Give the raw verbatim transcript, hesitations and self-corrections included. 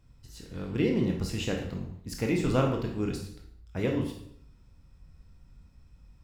времени посвящать этому, и, скорее всего, заработок вырастет. А я тут